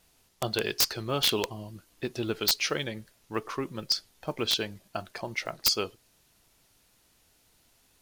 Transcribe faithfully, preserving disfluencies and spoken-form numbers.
Under its commercial arm, it delivers training, recruitment, publishing, and contract services.